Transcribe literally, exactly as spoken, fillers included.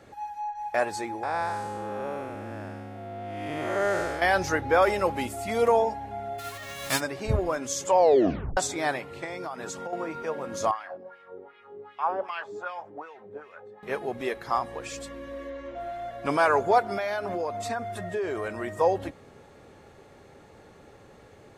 As he man's rebellion will be futile, and that he will install a Messianic king on his holy hill in Zion. I myself will do it. It will be accomplished. No matter what man will attempt to do and revolt